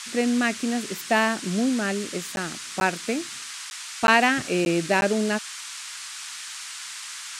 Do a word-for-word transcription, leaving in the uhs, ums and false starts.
Tren Máquinas está muy mal esa parte para eh, dar una